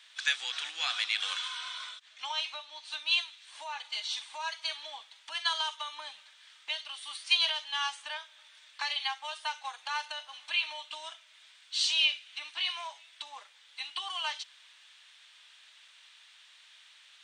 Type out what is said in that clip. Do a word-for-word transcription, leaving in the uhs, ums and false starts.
de votul oamenilor. Noi vă mulțumim foarte și foarte mult, până la pământ, pentru susținerea noastră care ne-a fost acordată în primul tur și din primul tur, din turul acesta.